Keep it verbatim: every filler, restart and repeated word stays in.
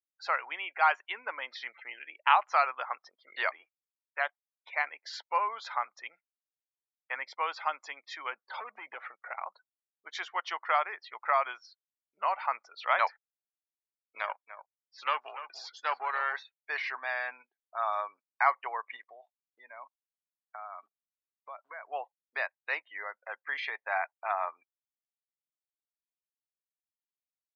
sorry, we need guys in the mainstream community, outside of the hunting community, yeah. that can expose hunting, and expose hunting to a totally different crowd, which is what your crowd is. Your crowd is not hunters, right? No, no, no. Snowboarders, snowboarders, fishermen, um, outdoor people, you know. Um, but well, Ben, thank you. I, I appreciate that. Um,